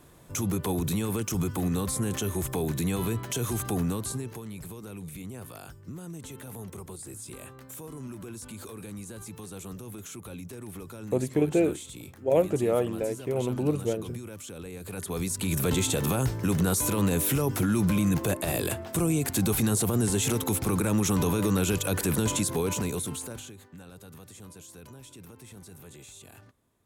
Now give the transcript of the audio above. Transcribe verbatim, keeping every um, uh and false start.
Czuby południowe, Czuby północne, Czechów południowy, Czechów północny, Ponikwoda lub Wieniawa. Mamy ciekawą propozycję. Forum Lubelskich Organizacji Pozarządowych szuka liderów lokalnych społeczności. Więcej informacji zapraszamy do naszego biura przy Alejach Racławickich dwadzieścia dwa lub na stronę flop lublin kropka p l. Projekt dofinansowany ze środków programu rządowego na rzecz aktywności społecznej osób starszych na lata dwa tysiące czternaście do dwa tysiące dwudziestego.